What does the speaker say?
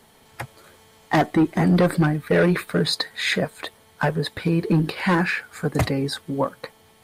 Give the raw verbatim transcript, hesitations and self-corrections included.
At the end of my very first shift, I was paid in cash for the day's work.